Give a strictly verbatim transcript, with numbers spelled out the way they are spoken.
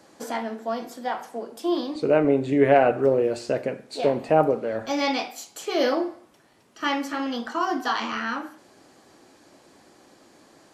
Seven points, so that's fourteen. So that means you had really a second stone yeah. tablet there. And then it's two times how many cards I have.